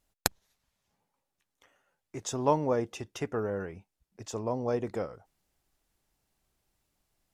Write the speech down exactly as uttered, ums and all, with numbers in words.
It's a long way to Tipperary, it's a long way to go.